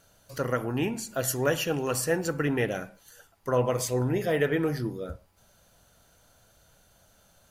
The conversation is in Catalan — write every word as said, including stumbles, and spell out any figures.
Els tarragonins assoleixen l'ascens a Primera, però el barceloní gairebé no juga.